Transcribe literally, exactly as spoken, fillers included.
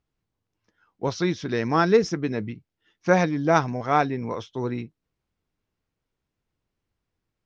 وصي سليمان ليس بنبي، فهل الله مغال وأسطوري؟